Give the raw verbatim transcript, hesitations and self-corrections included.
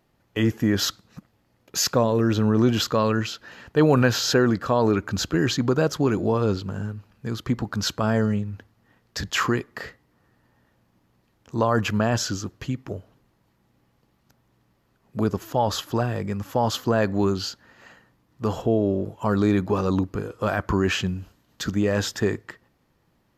atheist scholars and religious scholars, they won't necessarily call it a conspiracy, but that's what it was, man. It was people conspiring to trick large masses of people with a false flag. And the false flag was the whole Our Lady of Guadalupe apparition to the Aztec